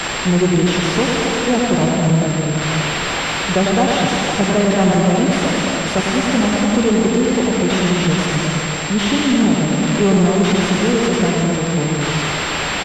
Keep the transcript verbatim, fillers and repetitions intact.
Не люблю часов и аккуратно ходил. Дождавшись, когда я дам договориться, со свистом откупорил бутылку опущенной жестом. Еще немного, и он научится делать это одной рукой.